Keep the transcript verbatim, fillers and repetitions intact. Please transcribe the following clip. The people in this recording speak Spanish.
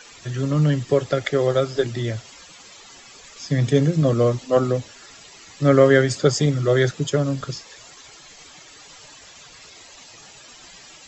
Ayuno no importa qué horas del día. ¿Sí me entiendes? No lo, no lo, no lo había visto así, no lo había escuchado nunca.